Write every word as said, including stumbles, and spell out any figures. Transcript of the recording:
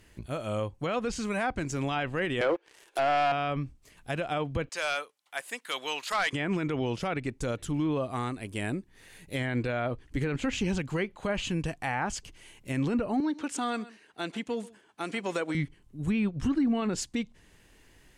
Uh-oh. Well, this is what happens in live radio. Um, I, I, but uh, I think uh, we'll try again. Linda will try to get uh, Tallulah on again, and uh, because I'm sure she has a great question to ask. And Linda only puts on on people on people that we we really want to speak.